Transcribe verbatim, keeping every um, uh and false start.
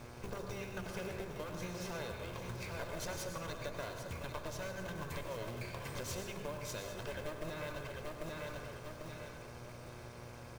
Ito din ng Philippine Bonsai Society at isa sa mga naglatas na makasanan ng mga Pinoy sa sining bonsai na pinagpapalaan ng pinagpapalaan ng